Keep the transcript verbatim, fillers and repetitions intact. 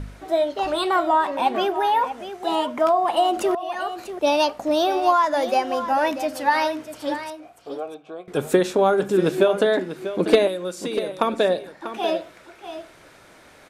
They clean a lot everywhere. They go into hill. Then they clean water. Then we go into try and taste. We're gonna drink the fish water through the filter. Okay, let's see it. Pump it. Okay.